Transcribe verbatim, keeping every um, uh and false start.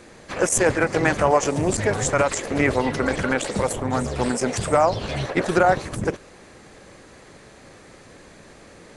Acede diretamente à loja de música, que estará disponível no primeiro trimestre do próximo ano, pelo menos em Portugal, e poderá